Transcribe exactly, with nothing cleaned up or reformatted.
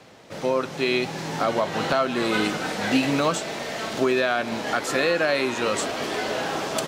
Transporte, agua potable dignos puedan acceder a ellos.